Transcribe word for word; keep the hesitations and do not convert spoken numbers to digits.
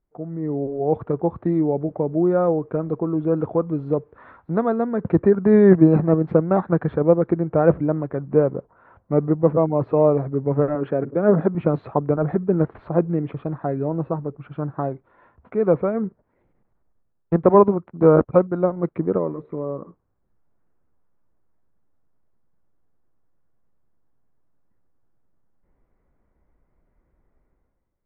امي واختك اختي وابوك وابويا والكلام ده كله زي الاخوات بالظبط. انما اللمه الكتير دي ب- احنا بنسميها احنا كشباب كده، انت عارف اللمه كدابه، ما بيبقى فيها مصالح، بيبقى فيها مش عارف إيه. انا ما بحبش انا الصحاب ده، انا بحب انك تصاحبني مش عشان حاجه وانا صاحبك مش عشان حاجه كده، فاهم؟ انت برضو بت- بتحب اللمه الكبيره ولا الصغيره؟